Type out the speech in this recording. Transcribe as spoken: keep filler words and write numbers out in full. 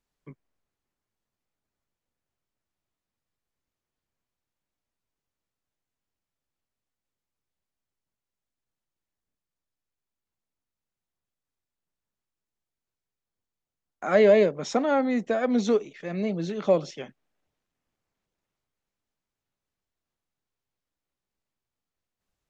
ايوه ايوه، بس انا مت- مش ذوقي، فاهمني؟ مش ذوقي خالص يعني.